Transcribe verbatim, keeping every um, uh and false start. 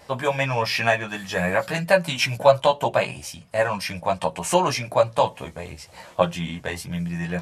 più o meno uno scenario del genere, rappresentanti di cinquantotto paesi, erano cinquantotto, solo cinquantotto i paesi, oggi i paesi membri della